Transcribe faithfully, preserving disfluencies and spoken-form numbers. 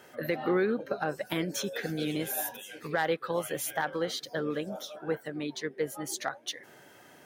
The group of anti-communist radicals established a link with a major business structure.